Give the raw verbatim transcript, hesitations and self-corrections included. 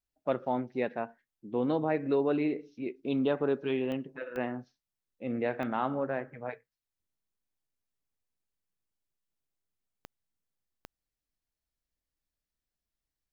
Perform किया था। दोनों भाई ग्लोबली इंडिया को रिप्रेजेंट कर रहे हैं, इंडिया का नाम हो रहा है कि भाई।